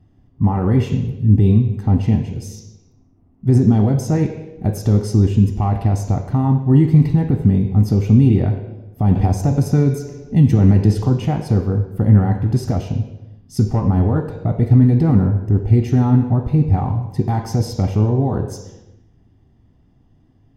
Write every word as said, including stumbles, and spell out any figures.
moderation in being conscientious. Visit my website at stoic solutions podcast dot com, where you can connect with me on social media, find past episodes, and join my Discord chat server for interactive discussion. Support my work by becoming a donor through Patreon or PayPal to access special rewards.